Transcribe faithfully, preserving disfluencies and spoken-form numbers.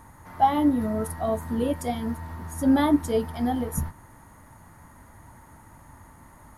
Pioneers of latent semantic analysis.